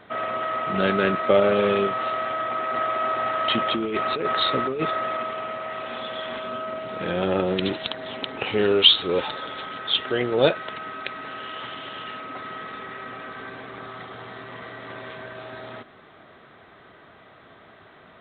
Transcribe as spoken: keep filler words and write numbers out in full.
nine nine five, two two eight six, I believe. And here's the screen lit.